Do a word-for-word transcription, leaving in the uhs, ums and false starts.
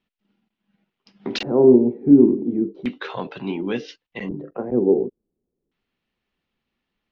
Tell me whom you keep company with, and I will